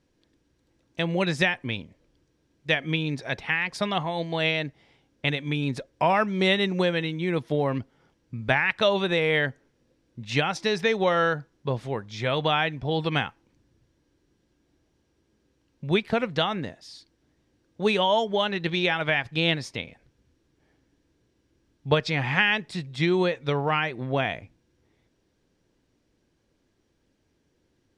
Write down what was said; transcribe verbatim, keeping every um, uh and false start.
And what does that mean? That means attacks on the homeland, and it means our men and women in uniform back over there just as they were before Joe Biden pulled them out. We could have done this. We all wanted to be out of Afghanistan. But you had to do it the right way.